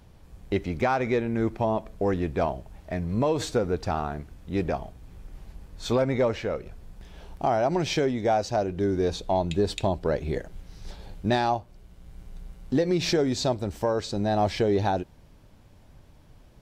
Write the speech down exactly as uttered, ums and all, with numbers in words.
if you got to get a new pump or you don't. And most of the time, you don't. So let me go show you. All right, I'm going to show you guys how to do this on this pump right here. Now, let me show you something first, and then I'll show you how to